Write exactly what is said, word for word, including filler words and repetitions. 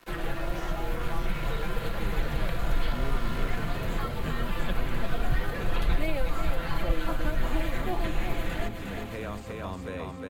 Chaos Bombay.